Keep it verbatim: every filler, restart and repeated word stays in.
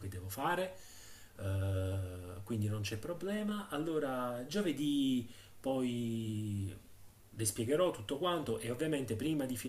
che devo fare, uh, quindi non c'è problema. Allora giovedì poi vi spiegherò tutto quanto, e ovviamente prima di